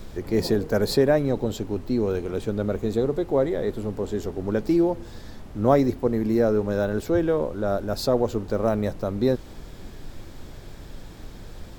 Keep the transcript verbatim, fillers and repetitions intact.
de que es el tercer año consecutivo de declaración de emergencia agropecuaria. Esto es un proceso acumulativo, no hay disponibilidad de humedad en el suelo, la, las aguas subterráneas también